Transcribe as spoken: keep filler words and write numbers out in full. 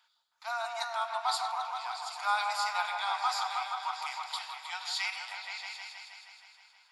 cada día está dando más oportunidades y cada vez se le arreglaba más a la gente. ¿Por qué? Porque se volvió en serio.